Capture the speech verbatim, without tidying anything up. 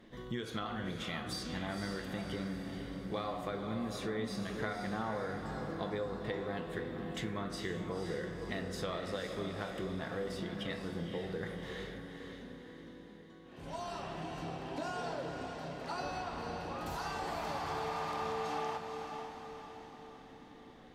U S mountain running champs, and I remember thinking, wow, if I win this race and I crack an hour, I'll be able to pay rent for two months here in Boulder. And so I was like, well, you have to win that race or you can't live in Boulder.